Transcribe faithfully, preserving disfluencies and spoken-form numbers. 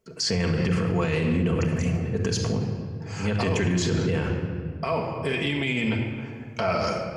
Sam a different way, and you know what I mean at this point. You have to oh. introduce him, yeah. Oh, you mean uh,